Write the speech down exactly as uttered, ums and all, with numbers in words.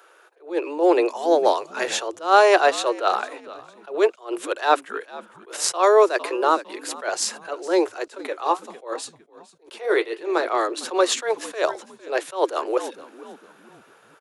I went moaning all along, I shall die, I shall die. I went on foot after it, with sorrow that cannot be expressed. At length I took it off the horse, and carried it in my arms till my strength failed, and I fell down with it.